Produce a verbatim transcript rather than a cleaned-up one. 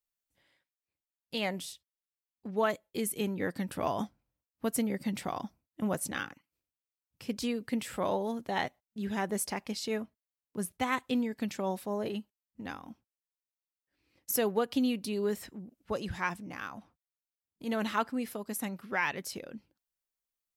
And what is in your control? What's in your control and what's not? Could you control that you had this tech issue? Was that in your control fully? No. So what can you do with what you have now? You know, and how can we focus on gratitude?